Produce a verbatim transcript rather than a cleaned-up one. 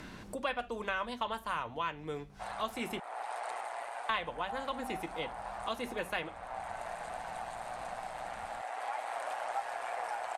กูไปประตูน้ำให้เขามาสามวันมึงเอาสี่สิบได้บอกว่าถ้าต้องเป็นสี่สิบเอ็ดเอาสี่สิบเอ็ดใส่